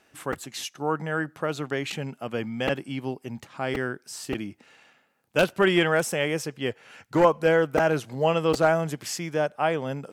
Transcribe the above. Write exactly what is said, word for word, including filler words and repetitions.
for its extraordinary preservation of a medieval entire city. That's pretty interesting. I guess if you go up there, that is one of those islands. If you see that island,